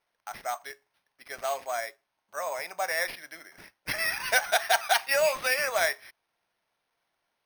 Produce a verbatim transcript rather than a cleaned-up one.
I stopped it because I was like, bro, ain't nobody asked you to do this. You know what I'm saying? Like,